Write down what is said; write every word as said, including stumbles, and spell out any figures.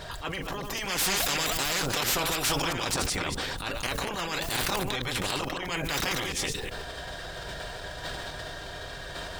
আমি প্রতি মাসে আমার আয়ের দশ শতাংশ করে বাঁচাচ্ছিলাম, আর এখন আমার অ্যাকাউন্টে বেশ ভালো পরিমাণ টাকাই রয়েছে।